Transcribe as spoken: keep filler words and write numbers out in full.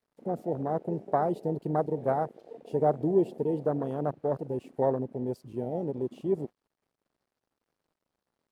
conformar com pais tendo que madrugar, chegar duas, três da manhã na porta da escola no começo de ano letivo.